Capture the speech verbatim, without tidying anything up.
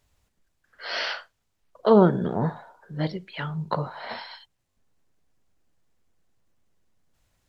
Oh no, verde e bianco.